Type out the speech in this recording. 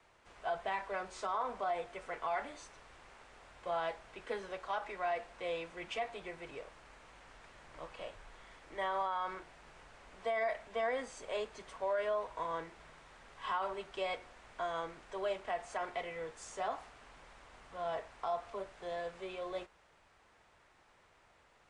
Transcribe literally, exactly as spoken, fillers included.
a background song by a different artist, but because of the copyright, they rejected your video. Okay, now um, there there is a tutorial on how to get um, the WavePad sound editor itself, but I'll put the video link